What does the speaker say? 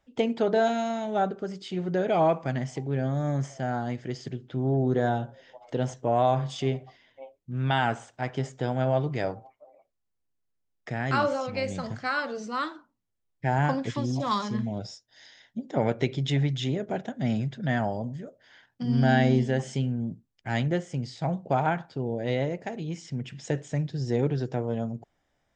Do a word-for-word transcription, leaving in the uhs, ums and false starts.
Tem todo o lado positivo da Europa, né? Segurança, infraestrutura, transporte, mas a questão é o aluguel. Ah, os Caríssimo, aluguéis são amiga. caros lá? Como que funciona? Caríssimos. Então, vou ter que dividir apartamento, né? Óbvio. Mas, Hum, assim, ainda assim, só um quarto é caríssimo. Tipo, setecentos euros eu tava olhando.